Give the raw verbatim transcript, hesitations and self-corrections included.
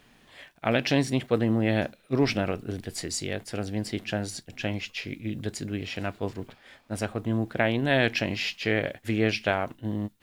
ale część z nich podejmuje różne decyzje. Coraz więcej część, część decyduje się na powrót na zachodnią Ukrainę, część wyjeżdża